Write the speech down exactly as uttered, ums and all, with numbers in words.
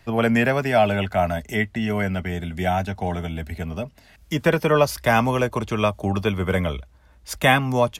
അതുപോലെ നിരവധി ആളുകൾക്കാണ് എ ടി ഒ എന്ന പേരിൽ വ്യാജ കോളുകൾ ലഭിക്കുന്നത്. ഇത്തരത്തിലുള്ള സ്കാമുകളെക്കുറിച്ചുള്ള കൂടുതൽ വിവരങ്ങൾ സ്കാം വാച്ച്